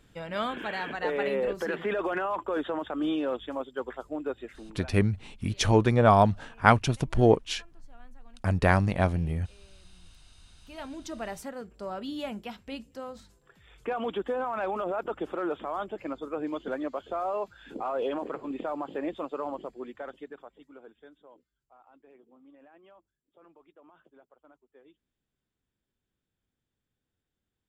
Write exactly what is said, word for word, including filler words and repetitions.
¿no? Para, para, para eh, pero sí lo conozco y somos amigos, y hemos hecho cosas juntos y es un... At him, each holding an arm, out of the porch and down the avenue. ¿Queda mucho para hacer todavía? ¿En qué aspectos? Queda mucho. Ustedes daban algunos datos que fueron los avances que nosotros dimos el año pasado. Ah, hemos profundizado más en eso. Nosotros vamos a publicar siete fascículos del censo ah, antes de que culmine el año. Son un poquito más de las personas que ustedes dicen.